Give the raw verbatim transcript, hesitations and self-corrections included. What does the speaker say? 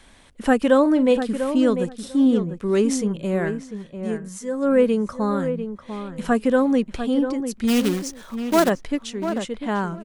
If I could only make you feel the keen, bracing air, the exhilarating climb, if I could only paint its beauties, what a picture you should have.